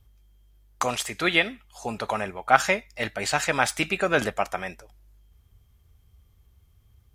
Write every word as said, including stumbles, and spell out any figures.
Constituyen, junto con el bocaje, el paisaje más típico del departamento.